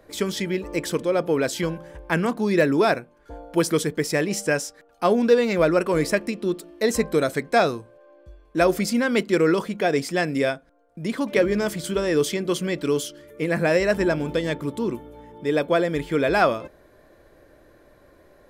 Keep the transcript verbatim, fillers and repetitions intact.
Protección Civil exhortó a la población a no acudir al lugar, pues los especialistas aún deben evaluar con exactitud el sector afectado. La Oficina Meteorológica de Islandia dijo que había una fisura de doscientos metros en las laderas de la montaña Krútur, de la cual emergió la lava.